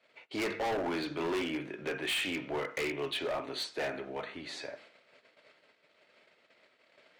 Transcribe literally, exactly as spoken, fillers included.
He had always believed that the sheep were able to understand what he said.